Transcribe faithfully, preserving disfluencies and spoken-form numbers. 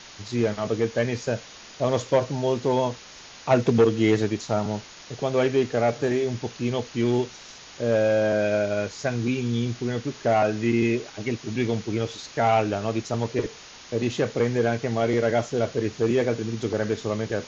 no? Perché il tennis è uno sport molto alto borghese, diciamo, e quando hai dei caratteri un pochino più eh, sanguigni, un pochino più caldi, anche il pubblico un pochino si scalda, no? Diciamo che riesci a prendere anche magari i ragazzi della periferia che altrimenti giocherebbe solamente a